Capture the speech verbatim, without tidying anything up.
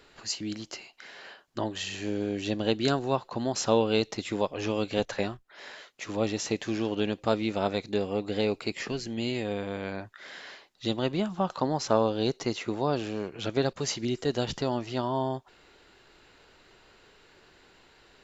possibilité. Donc je j'aimerais bien voir comment ça aurait été, tu vois, je regrette rien. Tu vois, j'essaie toujours de ne pas vivre avec de regrets ou quelque chose, mais euh, j'aimerais bien voir comment ça aurait été, tu vois. Je- j'avais la possibilité d'acheter environ